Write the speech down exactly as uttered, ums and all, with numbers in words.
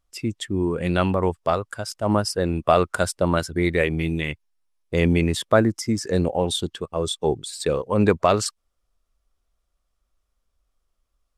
to a number of bulk customers, and bulk customers really, I mean, uh, uh, municipalities and also to households. So on the bulk